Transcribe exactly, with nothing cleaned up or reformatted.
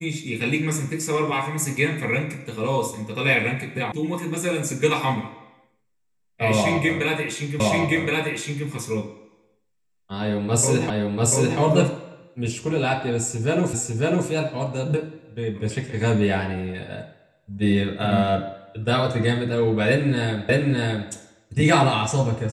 فيش يخليك مثلا تكسب اربع خمس جيم، فالرانك انت خلاص انت طالع الرانك بتاعه، تقوم واخد مثلا سجاده حمراء عشرين جيم اه بلعت عشرين جيم عشرين جيم اه بلعت عشرين جيم خسران. ايوه ممثل برضه ايوه ممثل برضه الحوار ده. مش كل الالعاب كده، بس فالو بس فالو فيها الحوار ده ب- ب- بشكل غبي يعني. آه، بيبقى مم. بتضيع وقت جامد قوي، وبعدين آه، بعدين آه، بتيجي على اعصابك.